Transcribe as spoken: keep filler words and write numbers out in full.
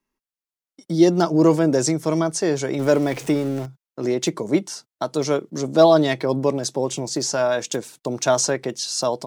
jedna úroveň dezinformácie, že Ivermectin lieči COVID a to, že, že veľa nejaké odborné spoločnosti sa ešte v tom čase, keď sa o tom